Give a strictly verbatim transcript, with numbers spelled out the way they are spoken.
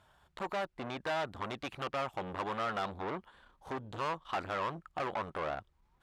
থকা তিনিটা ধ্বনি তীক্ষ্ণতাৰ সম্ভাৱনাৰ নাম হ'ল শুদ্ধ, সাধাৰণ আৰু অন্তৰা।